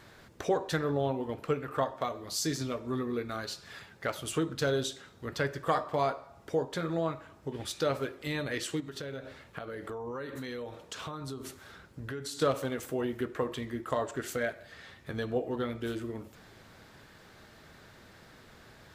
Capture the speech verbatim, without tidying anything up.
pork tenderloin. We're going to put it in the crock pot. We're going to season it up really, really nice. Got some sweet potatoes. We're going to take the crock pot, pork tenderloin. We're going to stuff it in a sweet potato. Have a great meal. Tons of good stuff in it for you. Good protein, good carbs, good fat. And then what we're going to do is we're going to